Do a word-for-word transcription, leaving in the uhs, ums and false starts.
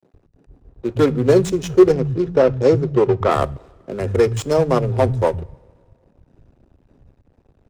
De turbulentie schudde het vliegtuig hevig door elkaar en hij greep snel naar een handvat.